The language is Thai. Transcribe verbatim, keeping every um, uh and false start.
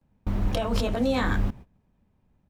แกโอเคปะเนี่ย